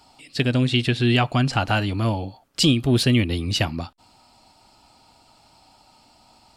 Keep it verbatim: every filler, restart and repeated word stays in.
这个东西就是要观察它有没有进一步深远的影响吧。